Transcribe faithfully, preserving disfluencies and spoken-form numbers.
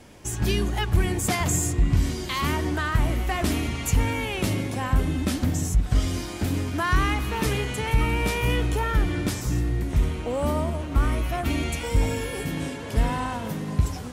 You a princess, and my fairy tale comes. My fairy tale comes. Oh, my fairy tale comes.